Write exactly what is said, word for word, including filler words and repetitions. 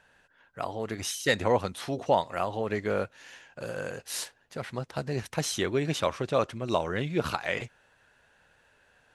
然后这个线条很粗犷，然后这个呃叫什么？他那个他写过一个小说叫什么《老人与海》，